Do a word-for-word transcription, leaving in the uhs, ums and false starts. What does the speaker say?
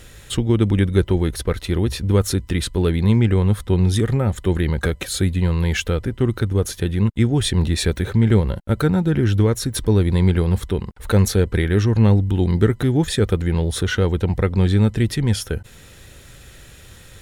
С года будет готово экспортировать двадцать три целых пять десятых миллионов тонн зерна, в то время как Соединенные Штаты только двадцать один целых восемь десятых миллиона, а Канада лишь двадцать целых пять миллионов тонн. В конце апреля журнал Bloomberg и вовсе отодвинул США в этом прогнозе на третье место.